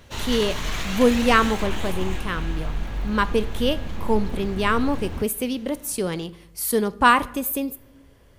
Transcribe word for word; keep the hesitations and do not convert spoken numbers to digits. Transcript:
che vogliamo qualcosa in cambio, ma perché comprendiamo che queste vibrazioni sono parte essenziale